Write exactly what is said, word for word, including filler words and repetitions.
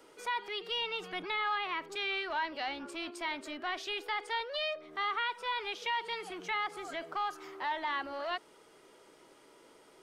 Sad three guineas, but now I have two. I'm going to turn to buy shoes that are new. A hat and a shirt and some trousers, of course. A lamb or a